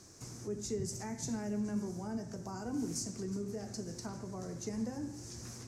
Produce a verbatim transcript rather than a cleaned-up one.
which is action item number one at the bottom. We simply move that to the top of our agenda.